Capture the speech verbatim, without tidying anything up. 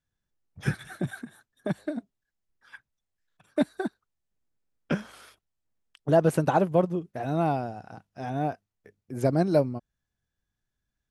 لا بس انت عارف برضو، يعني انا يعني انا زمان لما